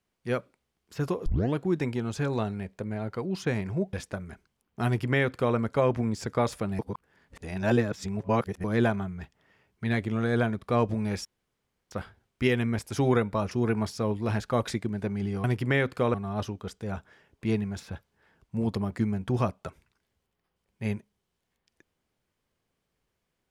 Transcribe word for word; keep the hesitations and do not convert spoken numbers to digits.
Ja se to- mulla kuitenkin on sellainen, että me aika usein hukestämme, ainakin me, jotka olemme kaupungissa kasvaneet, elämämme. Minäkin olen elänyt kaupungeissa pienemmästä suurempaan, suurimmassa ollut lähes kaksikymmentä miljoonaa, ainakin me, jotka olemme asukasta ja pienimmässä muutama kymmen tuhatta. Niin